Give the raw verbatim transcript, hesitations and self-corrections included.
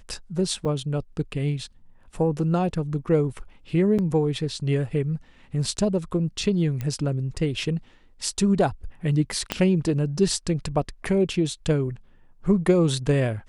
This was not the case, for the Knight of the Grove, hearing voices near him, instead of continuing his lamentation, stood up and exclaimed in a distinct but courteous tone, "Who goes there?"